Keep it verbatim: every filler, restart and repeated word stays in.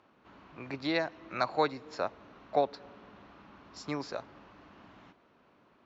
где находится кот снился